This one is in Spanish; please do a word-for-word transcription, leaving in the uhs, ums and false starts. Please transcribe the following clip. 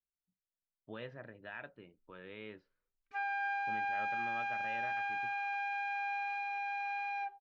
Puedes arriesgarte, puedes comenzar otra nueva carrera, así tú